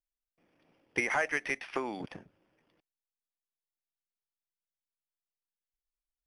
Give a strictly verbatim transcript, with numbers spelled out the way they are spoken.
Dehydrated food.